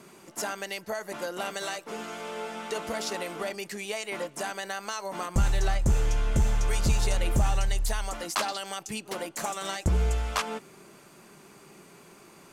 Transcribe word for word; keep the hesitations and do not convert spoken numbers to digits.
Timing ain't perfect, alignment like the pressure didn't break me, created a diamond. I'm out with my mind it like reach each, yeah, they fall on they time up, they stalling my people, they calling like